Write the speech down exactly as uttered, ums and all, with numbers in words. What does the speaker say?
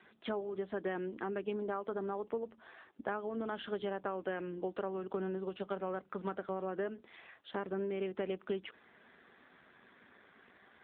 чабуул жасады. Анда кеминде алты адам набыт болуп, дагы ондон ашыгы жарат алды. Бул тууралуу өлкөнүн өзгөчө кырдаалдар кызматы кабарлады. Шаардын мэри Виталий Кличко